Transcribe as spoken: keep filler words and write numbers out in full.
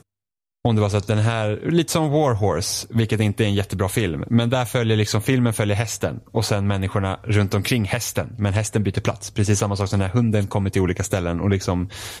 Om det var så att den här, lite som War Horse, vilket inte är en jättebra film, men där följer liksom, filmen följer hästen och sen människorna runt omkring hästen, men hästen byter plats. Precis samma sak som när hunden kommer till olika ställen och liksom